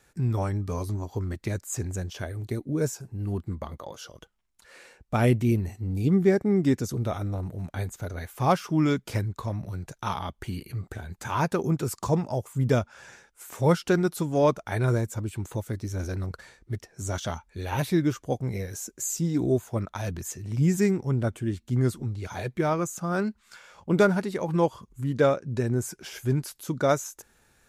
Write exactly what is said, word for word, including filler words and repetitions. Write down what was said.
neuen Börsenwoche mit der Zinsentscheidung der U S-Notenbank ausschaut. Bei den Nebenwerten geht es unter anderem um eins zwei drei Fahrschule, CANCOM und A A P Implantate und es kommen auch wieder Vorstände zu Wort. Einerseits habe ich im Vorfeld dieser Sendung mit Sascha Lerchel gesprochen. Er ist C E O von Albis Leasing und natürlich ging es um die Halbjahreszahlen. Und dann hatte ich auch noch wieder Dennis Schwind zu Gast.